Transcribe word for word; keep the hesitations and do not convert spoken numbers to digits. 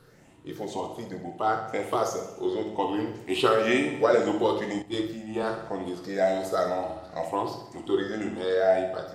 Ils font sortir de Beauparc, font face aux autres communes, échanger, voir les opportunités qu'il y a, comme disent qu'il y a un salon en France, autoriser le maire à y participer.